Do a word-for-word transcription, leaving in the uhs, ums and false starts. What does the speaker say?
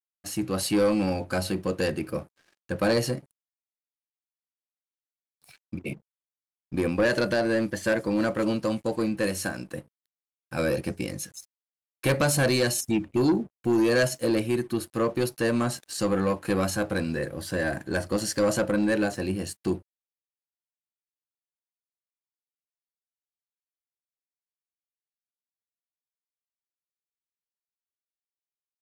situación o caso hipotético. ¿Te parece? Bien. Bien, voy a tratar de empezar con una pregunta un poco interesante. A ver, ¿qué piensas? ¿Qué pasaría si tú pudieras elegir tus propios temas sobre lo que vas a aprender? O sea, las cosas que vas a aprender las eliges tú.